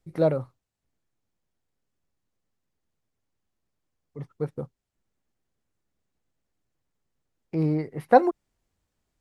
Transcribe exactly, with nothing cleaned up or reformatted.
Claro, por supuesto. Eh, están muy